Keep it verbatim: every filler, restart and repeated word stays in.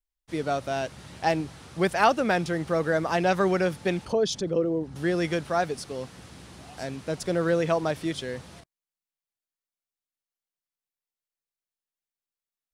happy about that. And without the mentoring program, I never would have been pushed to go to a really good private school. And that's going to really help my future.